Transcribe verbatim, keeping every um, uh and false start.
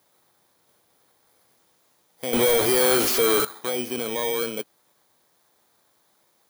Handle here for raising and lowering the